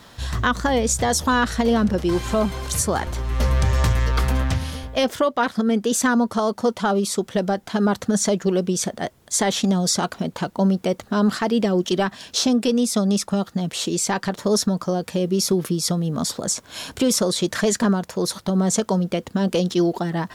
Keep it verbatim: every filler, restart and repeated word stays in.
ახლა ეს და სხვა ახალი ამბები უფრო ვრცლად. ევროპარლამენტის სამოქალაქო თავისუფლებათა მართლმსაჯულებისა და საშინაო საქმეთა კომიტეტმა მხარი დაუჭირა შენგენის ზონის ქვეყნებში საქართველოს მოქალაქეების უვიზო მიმოსვლას. ბრიუსელში დღეს გამართულ სხდომაზე კომიტეტმა კენჭი უყარა